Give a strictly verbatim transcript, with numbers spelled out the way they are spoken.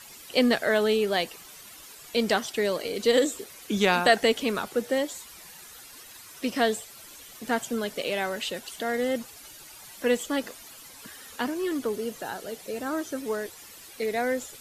in the early, like, industrial ages yeah. that they came up with this. Because that's when, like, the eight-hour shift started. But it's like, I don't even believe that. Like, eight hours of work, eight hours